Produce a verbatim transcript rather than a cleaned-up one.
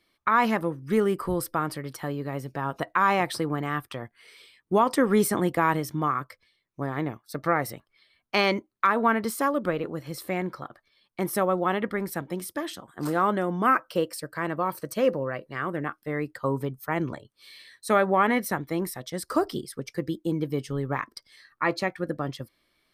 I have a really cool sponsor to tell you guys about that I actually went after. Walter recently got his Mach. Well, I know, surprising. And I wanted to celebrate it with his fan club. And so I wanted to bring something special. And we all know Mach cakes are kind of off the table right now. They're not very COVID friendly. So I wanted something such as cookies, which could be individually wrapped. I checked with a bunch of